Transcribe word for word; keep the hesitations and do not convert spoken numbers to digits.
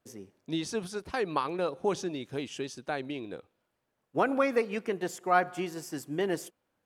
你是不是太忙了，或是你可以随时待命呢？ One way that you can describe Jesus' ministry